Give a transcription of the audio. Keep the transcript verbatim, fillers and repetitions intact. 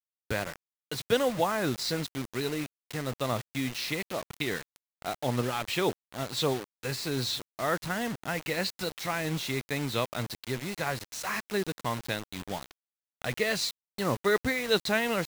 better. It's been a while since we've really kind of done a huge shake-up here uh, on the Rab Show. Uh, so this is our time, I guess, to try and shake things up and to give you guys exactly the content you want. I guess, you know, for a period of time, there's